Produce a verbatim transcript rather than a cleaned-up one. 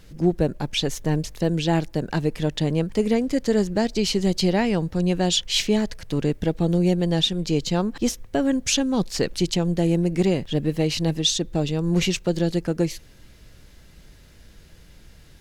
głupem a przestępstwem, żartem a wykroczeniem. Te granice coraz bardziej się zacierają, ponieważ świat, który proponujemy naszym dzieciom, jest pełen przemocy. Dzieciom dajemy gry, żeby wejść na wyższy poziom. Musisz po drodze kogoś